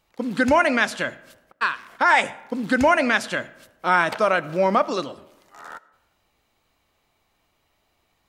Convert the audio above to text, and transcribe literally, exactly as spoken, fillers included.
Good morning, Master. Ah, hi. Good morning, Master. I thought I'd warm up a little.